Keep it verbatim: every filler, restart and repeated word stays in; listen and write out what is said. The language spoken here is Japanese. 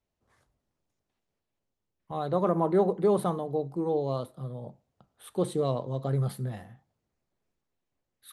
はい、だからまあ、りょう、りょうさんのご苦労は、あの、少しは分かりますね。